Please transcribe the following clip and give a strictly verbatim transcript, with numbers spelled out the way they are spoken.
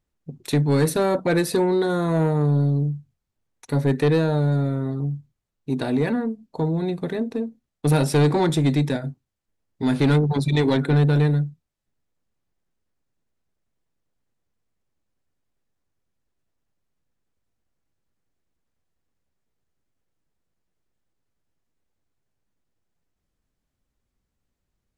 Sí, pues esa parece una cafetera italiana, común y corriente. O sea, se ve como chiquitita. Imagino que funciona igual que una italiana.